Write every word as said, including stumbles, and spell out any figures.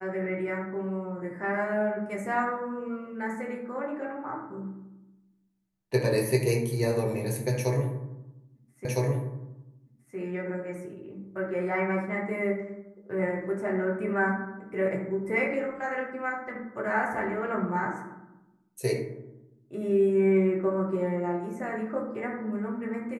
deberían como dejar que sea una serie icónica nomás, pues. ¿Te parece que hay que ir a dormir a ese cachorro? Sí, ¿Cachorro? sí, yo creo que sí. Porque ya imagínate, eh, escucha, en la última, creo, escuché que en una de las últimas temporadas salió los más. Sí. Y como que la Lisa dijo que era como un hombre mente